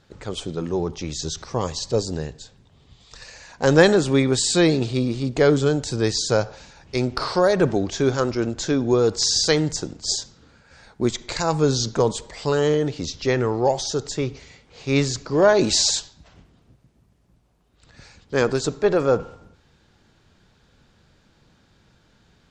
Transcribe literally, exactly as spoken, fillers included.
It comes through the Lord Jesus Christ, doesn't it? And then, as we were seeing, he, he goes into this uh, incredible two hundred two word sentence which covers God's plan, his generosity, his grace. Now, there's a bit of a